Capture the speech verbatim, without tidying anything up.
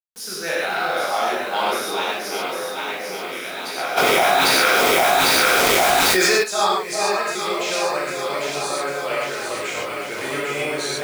This is it. Is it, um, is it